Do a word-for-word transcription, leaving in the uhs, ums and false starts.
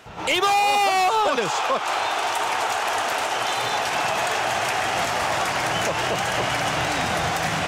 이번!